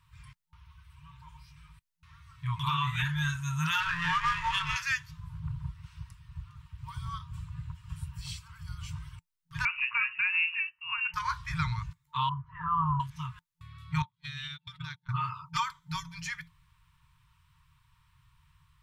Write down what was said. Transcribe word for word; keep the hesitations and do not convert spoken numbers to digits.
Yok abi. Yemez dediler. Yemez. Bayağı dişli bir yarışmaydı. Bir dakika. Tabak değil ama. Altı ya altı. Yok. Ee, dur bir dakika. Dört. Dördüncüyü bir